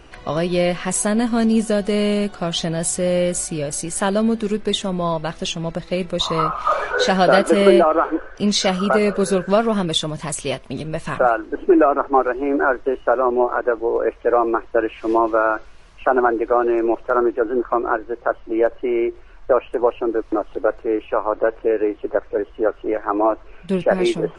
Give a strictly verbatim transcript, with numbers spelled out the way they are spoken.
آقای حسن هانیزاده، کارشناس سیاسی. سلام و درود به شما، وقت شما بخیر باشه. شهادت این شهید بزرگوار رو هم به شما تسلیت میگیم. بفرمایید. بسم الله الرحمن الرحیم. عرض سلام و ادب و احترام محضر شما و شنوندگان محترم. اجازه میخوام عرض تسلیتی داشته باشم به مناسبت شهادت رئیس دفتر سیاسی حماس شهید